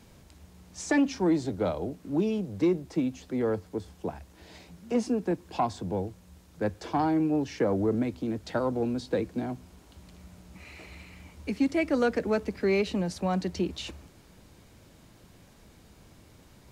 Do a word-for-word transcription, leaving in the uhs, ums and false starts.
Centuries ago, we did teach the Earth was flat. Isn't it possible that time will show we're making a terrible mistake now? If you take a look at what the creationists want to teach,